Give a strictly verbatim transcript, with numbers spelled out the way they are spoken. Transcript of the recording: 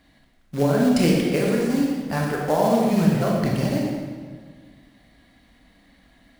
One take everything after all of you had helped to get it?